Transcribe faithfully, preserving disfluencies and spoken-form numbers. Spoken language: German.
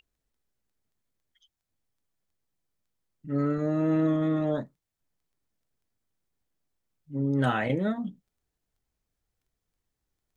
Mm, nein.